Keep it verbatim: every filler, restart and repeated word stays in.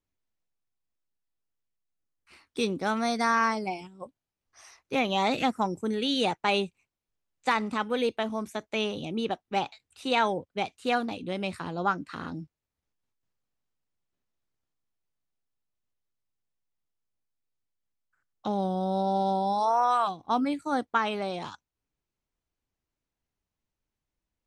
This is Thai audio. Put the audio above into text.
กลิ่นก็ไม่ได้แล้วอย่างเงี้ยอย่างของคุณลี่อ่ะไปจันทบุรีไปโฮมสเตย์อย่างเงี้ยมีแบบแวะเที่ยวแวะเที่ยวไหนด้วยไหมคะระหว่างทางอ๋ออ๋อไม่เคยไปเลยอ่ะ